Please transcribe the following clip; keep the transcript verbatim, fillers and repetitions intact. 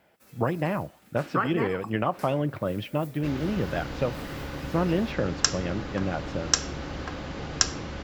right now. That's the right beauty now. of it. You're not filing claims. You're not doing any of that. So it's not an insurance plan in that sense.